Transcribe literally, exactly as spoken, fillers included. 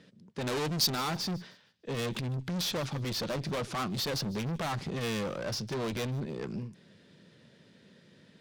Den er åben til Narti. Øh, Clement Bischoff har vist sig rigtig godt frem, især som wingback. Øh, altså det var igen... Øh,